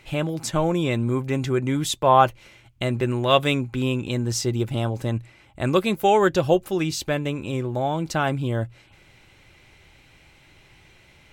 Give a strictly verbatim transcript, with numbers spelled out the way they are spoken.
Hamiltonian, moved into a new spot and been loving being in the city of Hamilton and looking forward to hopefully spending a long time here.